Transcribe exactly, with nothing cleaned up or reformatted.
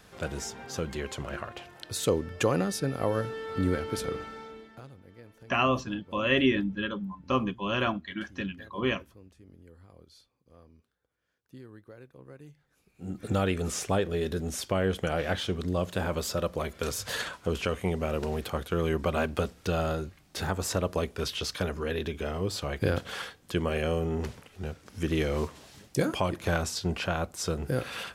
that is so dear to my heart. So join us in our new episode. Estados en el poder y deben tener un montón de poder aunque no estén en el gobierno. Do you regret it already? Not even slightly. It inspires me. I actually would love to have a setup like this. I was joking about it when we talked earlier, but I but uh, to have a setup like this just kind of ready to go, so I could yeah. do my own, you know, video yeah. podcasts and chats and yeah.